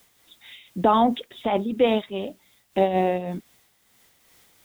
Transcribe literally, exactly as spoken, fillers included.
Donc, ça libérait euh,